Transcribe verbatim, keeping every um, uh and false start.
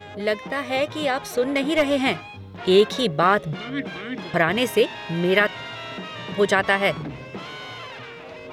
लगता है कि आप सुन नहीं रहे हैं। एक ही बात दोहराने से मेरा हो जाता है।